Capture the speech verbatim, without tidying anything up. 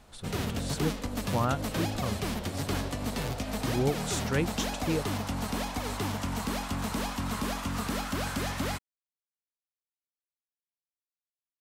So just slip quietly past this. Walk straight to the other.